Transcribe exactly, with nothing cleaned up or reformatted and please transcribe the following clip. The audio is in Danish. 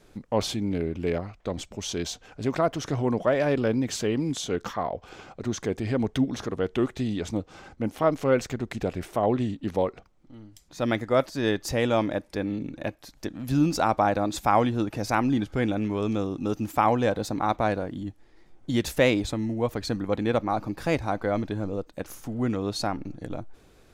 og sin øh, lærerdomsproces. Altså det er jo klart, at du skal honorere et eller andet eksamenskrav, øh, og du skal, det her modul skal du være dygtig i og sådan noget. Men frem for alt skal du give dig det faglige i vold. Mm. Så man kan godt øh, tale om, at, den, at den, vidensarbejderens faglighed kan sammenlignes på en eller anden måde med, med den faglærte, som arbejder i, i et fag som murer for eksempel, hvor det netop meget konkret har at gøre med det her med at, at fuge noget sammen, eller...